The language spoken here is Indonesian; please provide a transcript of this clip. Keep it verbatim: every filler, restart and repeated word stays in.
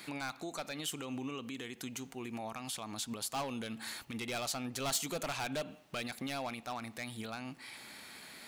mengaku katanya sudah membunuh lebih dari tujuh puluh lima orang selama sebelas tahun dan menjadi alasan jelas juga terhadap banyaknya wanita-wanita yang hilang